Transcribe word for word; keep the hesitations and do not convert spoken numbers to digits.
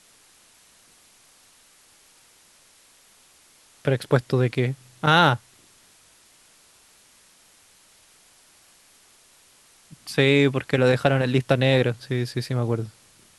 ¿Preexpuesto de qué? Ah, sí, porque lo dejaron en lista negra. Sí, sí, sí, me acuerdo.